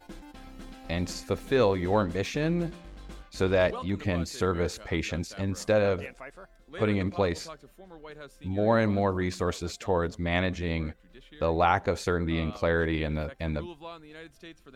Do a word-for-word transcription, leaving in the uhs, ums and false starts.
and fulfill your mission so that you can service patients instead of putting in place more and more resources towards managing the lack of certainty and clarity and the and the